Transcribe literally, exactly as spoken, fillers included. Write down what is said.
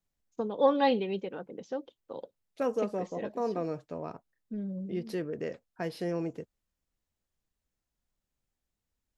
そのオンラインで見てるわけでしょ、きっと。そうそうそうそう、ほとんどの人は YouTube で配信を見て